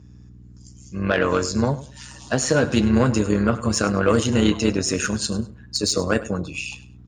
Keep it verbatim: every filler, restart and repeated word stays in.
Malheureusement, assez rapidement des rumeurs concernant l'originalité de ces chansons se sont répandues.